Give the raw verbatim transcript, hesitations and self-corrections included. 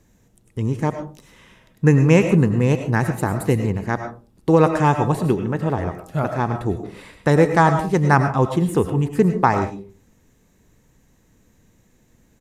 อย่างนี้ครับหนึ่งเมตรคูณหนึ่งเมตรหนาสิบสามเซนเนี่ยนะครับตัวราคาของวัสดุนี่ไม่เท่าไหร่หรอกราคามันถูกแต่ในการที่จะนำเอาชิ้นส่วนพวกนี้ขึ้นไป